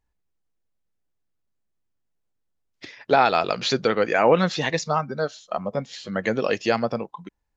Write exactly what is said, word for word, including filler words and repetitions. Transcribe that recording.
لا لا لا، مش للدرجه دي. اولا في حاجه اسمها عندنا في عامه في مجال الاي تي عامه والكمبيوتر،